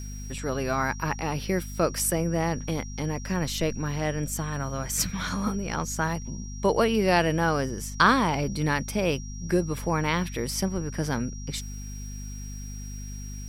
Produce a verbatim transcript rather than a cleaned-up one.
really are. I, I hear folks saying that, and, and I kind of shake my head inside, although I smile on the outside. But what you got to know is I do not take good before and afters simply because I'm extremely